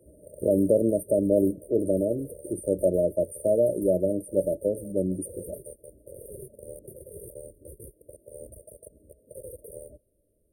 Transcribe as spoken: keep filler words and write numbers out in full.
L'entorn està molt ordenat i sota la capçada hi ha bancs de repòs ben disposats.